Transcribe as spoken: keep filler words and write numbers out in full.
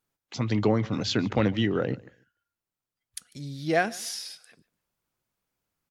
something going from a certain point of view, right? Yes.